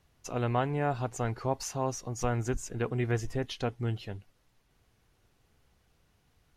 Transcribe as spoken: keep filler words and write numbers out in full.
Das Alemannia hat sein Corpshaus und seinen Sitz in der Universitätsstadt München.